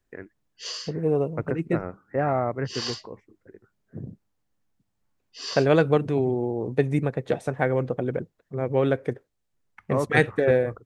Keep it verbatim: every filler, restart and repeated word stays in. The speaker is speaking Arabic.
يعني. حاجة كده ده- حاجة كده. فكسناها، هي عملت النوك اصلا تقريبا. خلي بالك برضو البت دي ما كانتش احسن حاجه برضو، خلي بالك انا بقول لك كده. يعني اه سمعت كشخصية